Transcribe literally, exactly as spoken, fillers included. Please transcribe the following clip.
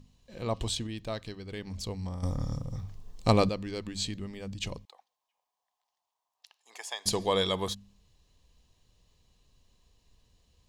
la possibilità che vedremo, insomma, alla W W D C duemiladiciotto. In che senso? Qual è la possibilità?